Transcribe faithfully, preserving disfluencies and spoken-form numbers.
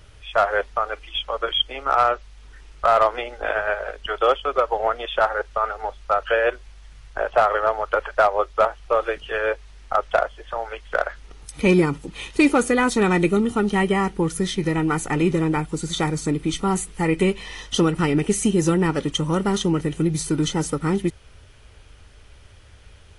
شهرستان پیش ما داشتیم از برامین جدا شد و به عنوان یه شهرستان مستقل تقریبا مدت دوازده ساله که از تأسیس اون میگذره. خیلی هم خوب. توی فاصله از شنوندگان میخوام که اگر پرسشی دارن، مسئله‌ای دارن در خصوص شهرستان پیشوا، از طریق شماره پیامک سی هزار و نود و چهار و شماره تلفنی بیست و دو شصت و پنج